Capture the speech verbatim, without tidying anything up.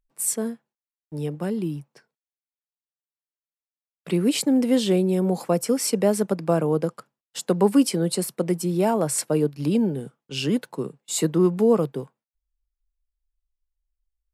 не болит. Привычным движением ухватил себя за подбородок, чтобы вытянуть из-под одеяла свою длинную, жидкую, седую бороду.